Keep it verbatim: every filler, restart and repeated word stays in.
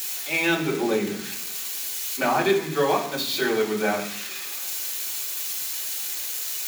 and later. Now, I didn't grow up necessarily with that.